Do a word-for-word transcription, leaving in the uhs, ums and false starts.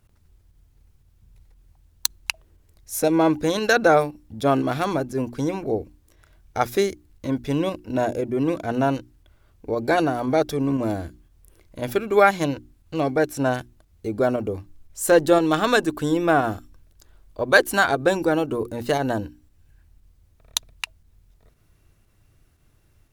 Samanpanyin dadaw John Mahama dzi nkunyim wɔ afe mpenu na eduonu anan wɔ Ghana ambato no mu a mfe dodow ahen na ɔbɛtena egua no do. Sɛ John Mahama dzi kunyim a ɔbɛtena abangua no do mfe anan.